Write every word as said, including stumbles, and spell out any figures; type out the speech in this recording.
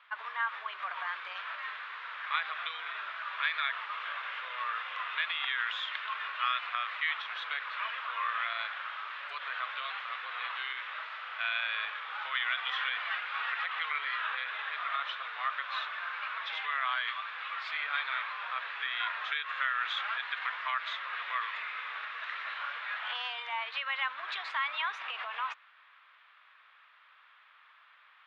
Una muy importante. I have known I N A C for many years and have huge respect for uh, what they have done and what they do uh, for your industry, particularly in international markets, which is where I see I N A C at the trade fairs in different parts of the world. Él uh, lleva ya muchos años que conoce